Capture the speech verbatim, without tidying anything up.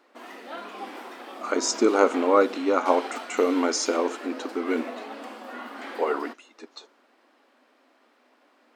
I still have no idea how to turn myself into the wind, Boy repeated.